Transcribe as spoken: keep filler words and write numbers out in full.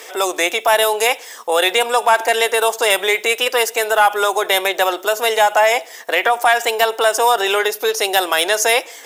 लोग देख ही पा रहे होंगे। और यदि हम लोग बात कर लेते हैं दोस्तों एबिलिटी की, तो इसके अंदर आप लोगों को डैमेज डबल प्लस मिल जाता है, rate of fire single plus है और रिलोड स्पीड सिंगल माइनस है।